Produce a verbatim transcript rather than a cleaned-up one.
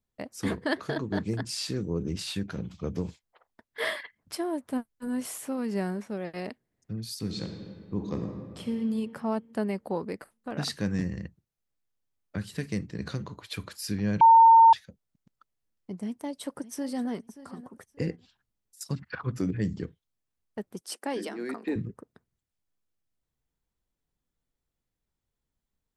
え、そう、韓国現地集合でいっしゅうかんとかどう？超楽しそうじゃん、それ。楽しそうじゃん。どうかな。急に変わったね、神戸から。確かね、秋田県ってね、韓国直通便あるしか。え、大体直通じゃないの韓国って。え、そんなことないよ。だって近いじゃん、韓国。